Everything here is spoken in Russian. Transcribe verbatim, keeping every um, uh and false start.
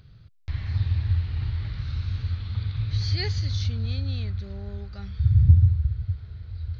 все сочинения долга